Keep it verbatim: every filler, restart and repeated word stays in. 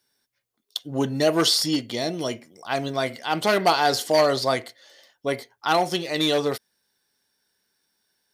would never see again. Like, I mean, like, I'm talking about as far as, like, like, I don't think any other